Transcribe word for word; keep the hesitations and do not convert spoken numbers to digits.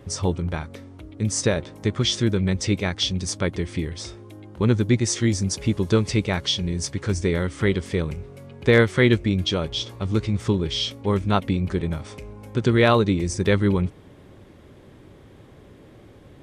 hold them back. Instead, they push through them and take action despite their fears. One of the biggest reasons people don't take action is because they are afraid of failing. They are afraid of being judged, of looking foolish, or of not being good enough. But the reality is that everyone